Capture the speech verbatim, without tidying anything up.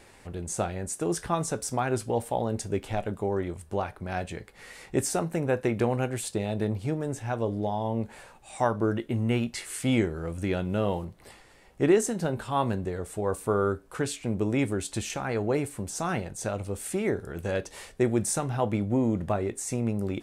In science, those concepts might as well fall into the category of black magic. It's something that they don't understand, and humans have a long harbored innate fear of the unknown. It isn't uncommon, therefore, for Christian believers to shy away from science out of a fear that they would somehow be wooed by its seemingly